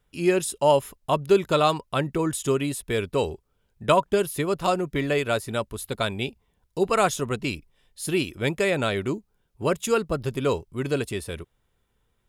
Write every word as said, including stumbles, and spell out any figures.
Years of Abdul Kalam untold stories పేరుతో doctor Sivathanu Pillai రాసిన పుస్తకాన్ని ఉపరాష్ట్రపతి శ్రీ వెంకయ్య నాయుడు వర్చువల్ పద్ధతిలో విడుదల చేశారు.